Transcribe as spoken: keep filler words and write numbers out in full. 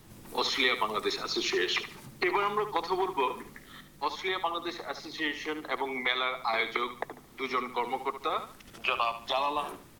Australia Bangladesh association. এবার আমরা কথা বলবো অস্ট্রেলিয়া বাংলাদেশ অ্যাসোসিয়েশন এবং মেলার আয়োজক দুজন কর্মকর্তা জনাব জালাল